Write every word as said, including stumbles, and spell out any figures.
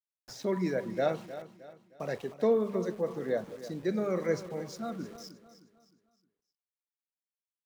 solidaridad para que todos los ecuatorianos, sintiéndonos responsables